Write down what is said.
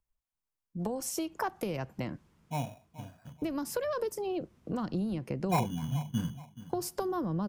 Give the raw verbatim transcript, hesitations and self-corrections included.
母子家庭やってん。でまあそれは別にまあいいんやけど、うん、ホストママま